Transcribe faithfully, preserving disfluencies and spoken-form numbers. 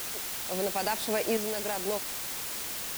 в нападавшего из наградного